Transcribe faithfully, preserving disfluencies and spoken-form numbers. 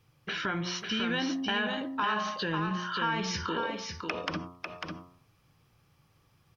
From Stephen F. Aston High School.